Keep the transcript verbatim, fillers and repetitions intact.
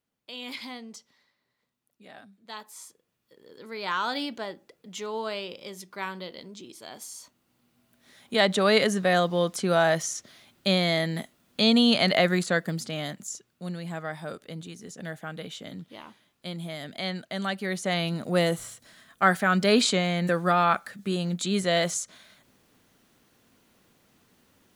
And yeah, that's reality, but joy is grounded in Jesus. Yeah, joy is available to us in any and every circumstance when we have our hope in Jesus and our foundation yeah. in him. And and like you were saying, with our foundation, the rock being Jesus,